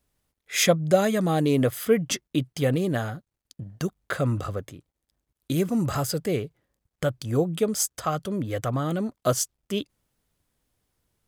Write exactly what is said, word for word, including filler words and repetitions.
शब्दायमानेन fridge इत्यनेन दुःखं भवति, एवं भासते तत् योग्यं स्थातुं यतमानम् अस्ति।